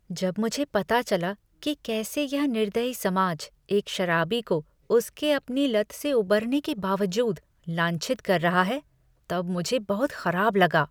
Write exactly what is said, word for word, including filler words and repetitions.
जब मुझे पता चला कि कैसे यह निर्दयी समाज एक शराबी को उसके अपनी लत से उबरने के बावजूद लांछित कर रहा है तब मुझे बहुत खराब लगा।